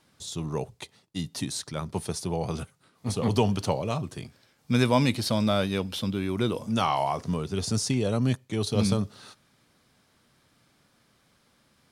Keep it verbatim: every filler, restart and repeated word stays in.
som rock i Tyskland på festivaler. Och, så, och de betalar allting. Men det var mycket sådana jobb som du gjorde då? Ja, allt möjligt. Recensera mycket och så. Mm. Sen